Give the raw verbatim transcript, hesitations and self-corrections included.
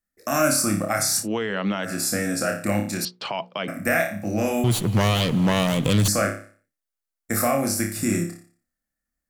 honestly, bro, I swear I'm not just saying this. I don't just talk. Like, that blows my mind. And it's like, if I was the kid